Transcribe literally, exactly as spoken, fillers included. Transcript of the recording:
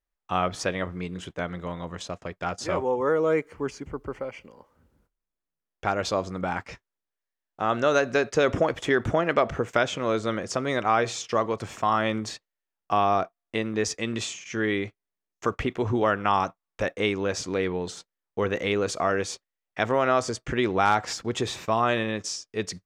uh, setting up meetings with them and going over stuff like that. So yeah, well, we're like we're super professional. Pat ourselves in the back. Um, no, that, that to point to your point about professionalism, it's something that I struggle to find uh, in this industry for people who are not the A-list labels or the A-list artists. Everyone else is pretty lax, which is fine, and it's it's